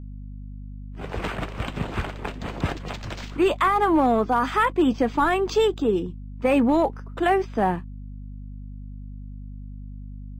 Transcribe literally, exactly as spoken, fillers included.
The animals are happy to find Cheeky. They walk closer.